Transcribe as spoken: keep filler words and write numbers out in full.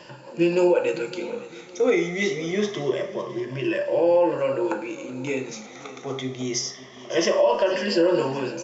They know what they're talking about. So we used, we used to airport, we meet like all around the world, be Indians, Portuguese. I said all countries around the world.